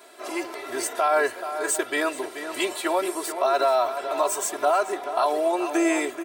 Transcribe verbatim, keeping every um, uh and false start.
e estar recebendo vinte ônibus para a nossa cidade, aonde